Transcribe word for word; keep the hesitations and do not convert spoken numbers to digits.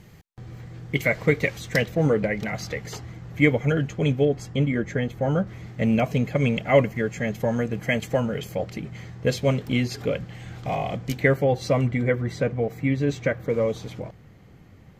H V A C Quick Tips, Transformer Diagnostics. If you have one hundred twenty volts into your transformer and nothing coming out of your transformer, the transformer is faulty. This one is good. Uh, be careful, some do have resettable fuses. Check for those as well.